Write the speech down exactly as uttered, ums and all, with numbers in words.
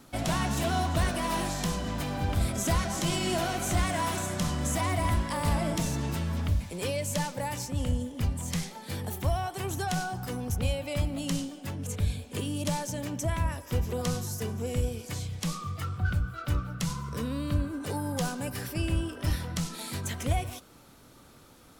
Nie zabrać nic, w podróż dokąd nie wie nikt i razem tak po prostu być. mm, Ułamek chwil, tak lekki.